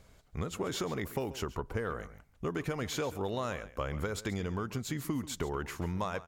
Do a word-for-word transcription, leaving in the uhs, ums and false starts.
And that's why so many folks are preparing. They're becoming self-reliant by investing in emergency food storage from My